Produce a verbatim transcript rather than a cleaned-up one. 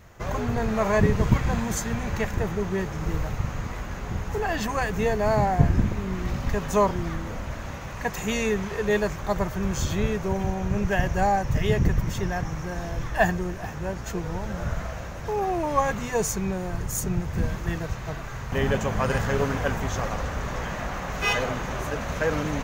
كل المغاربه كل المسلمين كيحتفلوا بهذه الليله، والاجواء ديالها كتزور كتحيي ليله القدر في المسجد، ومن بعدها تحيه كتمشي لعند الاهل والاحباب تشوفهم، وهذه سنه سنه ليله القدر. ليله القدر خير من ألف شهر، خير خير من